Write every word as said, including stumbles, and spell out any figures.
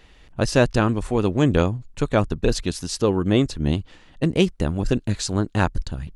I sat down before the window, took out the biscuits that still remained to me, and ate them with an excellent appetite.